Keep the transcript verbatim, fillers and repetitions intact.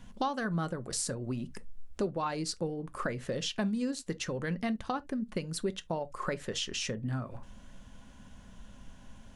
While their mother was so weak, the wise old crayfish amused the children and taught them things which all crayfishes should know.